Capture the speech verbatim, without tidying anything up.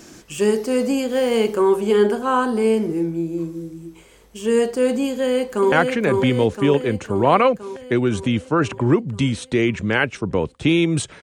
Je te dirai quand viendra l'ennemi. Je te dirai quand Action at B M O Field in Toronto. It was the first Group D stage match for both teams.